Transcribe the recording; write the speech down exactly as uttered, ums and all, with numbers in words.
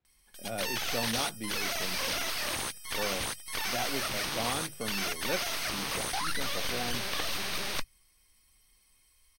Uh, it shall not be a sin. For that which has gone from your lips, you shall keep and perform